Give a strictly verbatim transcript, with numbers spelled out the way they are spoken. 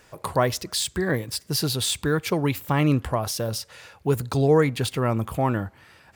Christ experienced. This is a spiritual refining process with glory just around the corner.